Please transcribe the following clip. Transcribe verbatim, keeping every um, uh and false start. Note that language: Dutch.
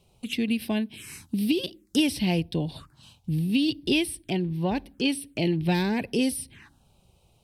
jullie van wie is hij toch? Wie is en wat is en waar is